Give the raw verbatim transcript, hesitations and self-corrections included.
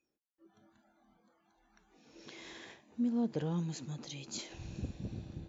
мелодрамы смотреть